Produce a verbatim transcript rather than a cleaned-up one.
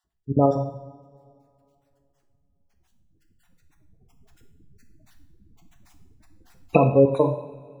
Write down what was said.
No. Tampoco.